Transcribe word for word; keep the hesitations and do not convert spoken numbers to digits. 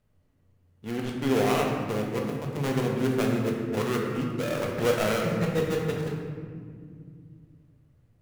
You would just be lost. Like, what the fuck am I going to do if I need to order a pizza? What, I don't know.